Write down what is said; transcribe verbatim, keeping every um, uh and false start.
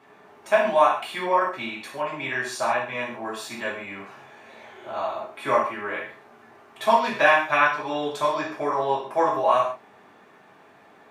ten watt Q R P twenty meter sideband or C W uh, Q R P rig. Totally backpackable, totally portable, portable up.